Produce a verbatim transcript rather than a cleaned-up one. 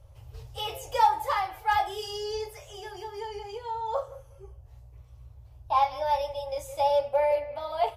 It's go time, froggies! Yo, yo, yo, yo, yo! Have you anything to say, bird boy?